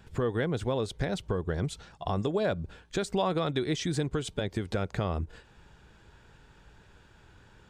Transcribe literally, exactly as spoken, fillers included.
program as well as past programs on the web. Just log on to issues in perspective dot com.